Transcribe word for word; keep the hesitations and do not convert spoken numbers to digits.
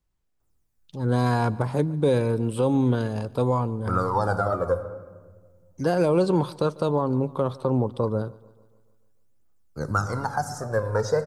انا بحب نظام آه، طبعا ولا آه، ولا ده ولا ده؟ لا، لو لازم اختار طبعا ممكن اختار مرتضى يعني. مع ان حاسس ان المشاكل